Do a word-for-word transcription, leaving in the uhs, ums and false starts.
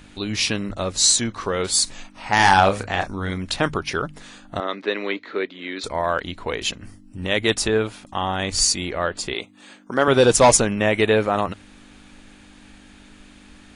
solution of sucrose have at room temperature, um, then we could use our equation. Negative I C R T. Remember that it's also negative. I don't know.